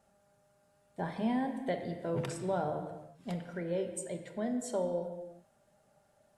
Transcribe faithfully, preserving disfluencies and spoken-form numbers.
The hand that evokes love and creates a twin soul